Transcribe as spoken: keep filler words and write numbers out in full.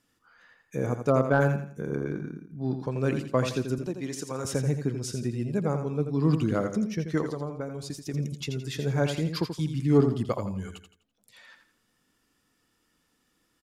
E, hatta ben e, bu konuları ilk başladığımda birisi bana sen hacker mısın dediğinde ben bununla gurur duyardım. Çünkü o zaman ben o sistemin içini dışını her şeyini çok iyi biliyorum gibi anlıyordum.